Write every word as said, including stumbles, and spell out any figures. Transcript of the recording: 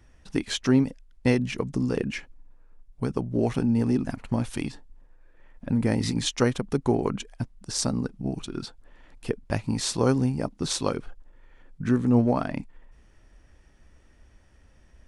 to the extreme edge of the ledge, where the water nearly lapped my feet, and gazing straight up the gorge at the sunlit waters, kept backing slowly up the slope, driven away